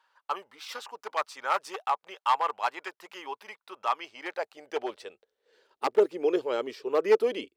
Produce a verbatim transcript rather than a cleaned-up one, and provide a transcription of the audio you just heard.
আমি বিশ্বাস করতে পারছি না যে আপনি আমার বাজেটের থেকে এই অতিরিক্ত দামি হীরেটা কিনতে বলছেন। আপনার কি মনে হয় আমি সোনা দিয়ে তৈরি?